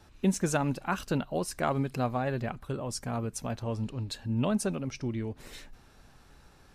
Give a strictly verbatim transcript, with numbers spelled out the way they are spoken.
insgesamt achten Ausgabe mittlerweile, der April-Ausgabe zweitausendneunzehn, und im Studio